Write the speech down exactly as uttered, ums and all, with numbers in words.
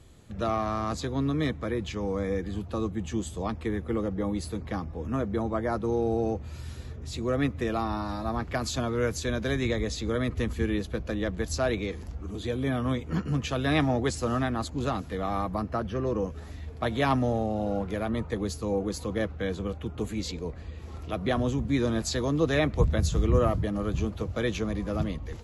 Da, secondo me il pareggio è il risultato più giusto, anche per quello che abbiamo visto in campo. Noi abbiamo pagato sicuramente la, la mancanza di una preparazione atletica che è sicuramente inferiore rispetto agli avversari che loro si allenano, noi non ci alleniamo, questo non è una scusante, va a vantaggio loro. Paghiamo chiaramente questo, questo gap soprattutto fisico, l'abbiamo subito nel secondo tempo e penso che loro abbiano raggiunto il pareggio meritatamente.